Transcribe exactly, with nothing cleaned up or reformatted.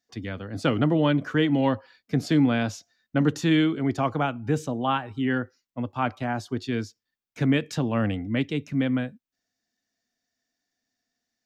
together. And so number one, create more, consume less. Number two, and we talk about this a lot here on the podcast, which is commit to learning. Make a commitment